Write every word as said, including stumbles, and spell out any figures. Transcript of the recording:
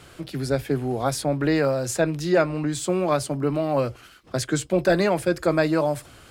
Qui vous a fait vous rassembler euh, samedi à Montluçon, rassemblement euh, presque spontané en fait, comme ailleurs en France.